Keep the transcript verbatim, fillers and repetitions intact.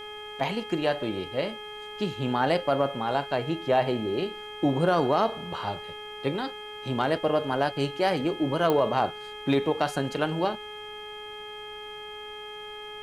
पहली क्रिया तो ये है कि हिमालय पर्वतमाला का ही क्या है, ये उभरा हुआ भाग है, ठीक ना। हिमालय पर्वतमाला का ही क्या है, ये उभरा हुआ भाग। प्लेटों का संचलन हुआ,